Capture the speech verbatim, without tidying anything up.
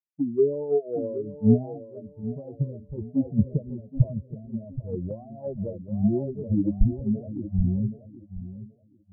you will, or not, like the president position setting up for a while, but really, the